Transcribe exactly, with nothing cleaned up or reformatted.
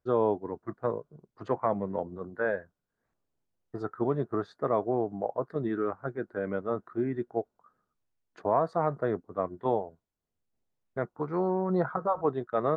적으로 불편 부족함은 없는데 그래서 그분이 그러시더라고. 뭐 어떤 일을 하게 되면은 그 일이 꼭 좋아서 한다기보담도 그냥 꾸준히 하다 보니까는